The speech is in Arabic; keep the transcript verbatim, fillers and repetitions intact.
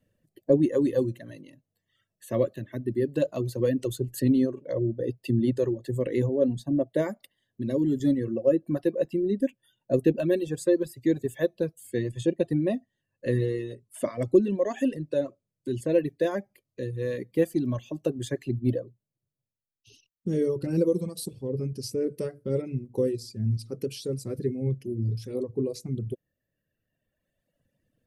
قوي قوي قوي كمان يعني، سواء كان حد بيبدا او سواء انت وصلت سينيور او بقيت تيم ليدر وات ايفر ايه هو المسمى بتاعك، من اول الجونيور لغايه ما تبقى تيم ليدر او تبقى مانجر سايبر سيكيورتي في حته في, في شركه ما. فعلى كل المراحل انت السالري بتاعك كافي لمرحلتك بشكل كبير قوي. ايوه كان قال برضه نفس الحوار ده، انت السالري بتاعك فعلا كويس يعني، حتى بتشتغل ساعات ريموت وشغاله كله اصلا بالدولار.